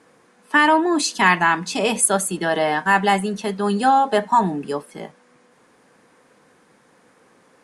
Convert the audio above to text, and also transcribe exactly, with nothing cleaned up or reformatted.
فراموش کردم چه احساسی داره قبل از اینکه دنیا به پامون بیفته.